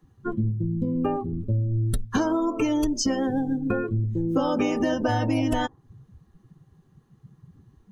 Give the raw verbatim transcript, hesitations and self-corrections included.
How can you forgive the Babylon?